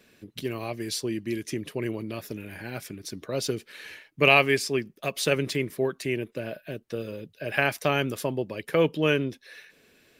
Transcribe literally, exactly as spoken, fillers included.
You know, obviously you beat a team twenty-one nothing and a half, and it's impressive. But obviously up seventeen fourteen at that at the at halftime, the fumble by Copeland.